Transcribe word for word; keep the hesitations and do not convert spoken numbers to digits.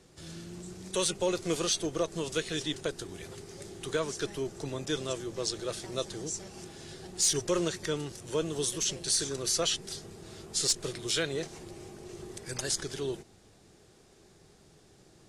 Този полет ме връща обратно в две хиляди и пета година. Тогава, като командир на авиобаза Граф Игнатиево, се обърнах към военно-въздушните сили на САЩ с предложение една ескадрила от